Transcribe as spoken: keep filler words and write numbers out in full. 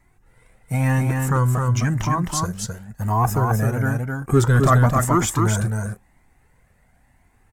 And, and from, from Jim Thompson, Thompson, an author, an author and editor, editor who's going to talk about the first in a